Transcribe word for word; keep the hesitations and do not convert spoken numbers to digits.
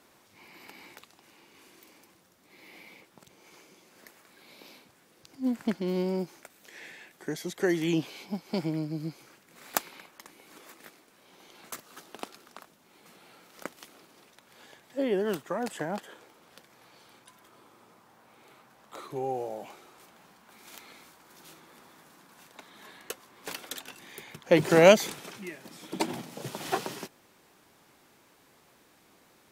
Chris is crazy. Hey, there's a drive shaft. Cool. Hey, Chris. Yes.